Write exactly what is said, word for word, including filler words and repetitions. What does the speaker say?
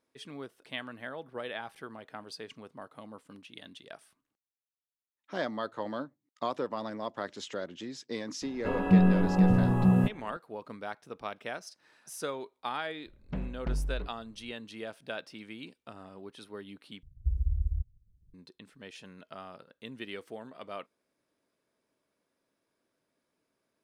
with Cameron Herold right after my conversation with Mark Homer from G N G F. Hi, I'm Mark Homer, author of Online Law Practice Strategies and C E O of Get Noticed, Get Found. Hey, Mark. Welcome back to the podcast. So I noticed that on G N G F dot T V, uh, which is where you keep information uh, in video form about